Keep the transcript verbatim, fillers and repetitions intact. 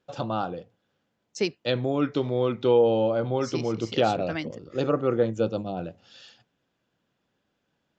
male. Sì. È molto, molto è molto, Sì, sì, molto sì, chiara la assolutamente. cosa. L'hai proprio organizzata male.